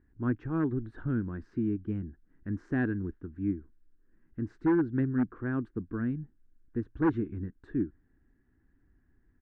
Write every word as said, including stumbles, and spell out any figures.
My childhood's home I see again, and sadden with the view. And still as memory crowds the brain, there's pleasure in it too.